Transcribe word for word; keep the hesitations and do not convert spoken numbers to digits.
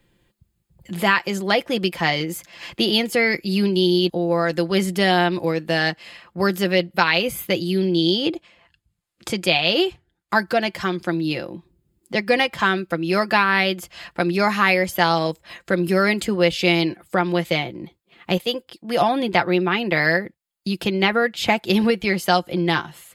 that is likely because the answer you need or the wisdom or the words of advice that you need today are going to come from you. They're going to come from your guides, from your higher self, from your intuition, from within. I think we all need that reminder. You can never check in with yourself enough.